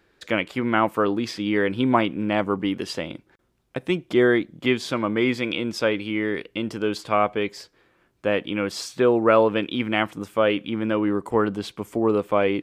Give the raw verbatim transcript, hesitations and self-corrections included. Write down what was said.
It's going to keep him out for at least a year, and he might never be the same. I think Garrett gives some amazing insight here into those topics that, you know, is still relevant even after the fight, even though we recorded this before the fight.